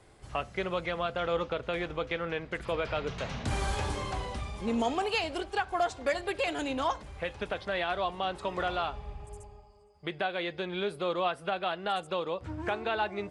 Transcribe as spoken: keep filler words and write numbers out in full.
ಹಕ್ಕಿನ ಬಗ್ಗೆ ಮಾತಾಡೋರು ಕರ್ತವ್ಯದ ಬಗ್ಗೆನೂ ನೆನ್ಪಿಟ್ಕೋಬೇಕಾಗುತ್ತೆ. ನಿಮ್ಮಮ್ಮನಿಗೆ ಎದುರುತ್ರ ಕೊಡೋಷ್ಟು ಬೆಳೆದ್ಬಿಟ್ಟೇನೋ ನೀನು? ಹೆತ್ತ ತಕ್ಷಣ ಯಾರು ಅಮ್ಮ ಅನ್ಸ್ಕೊಂಡ್ಬಿಡಲ್ಲ. ಬಿದ್ದಾಗ ಎದ್ದು ನಿಲ್ಲಿಸಿದವರು, ಹಸಿದಾಗ ಅನ್ನ ಹಾಕ್ದವ್ರು, ಕಂಗಾಲಾಗಿ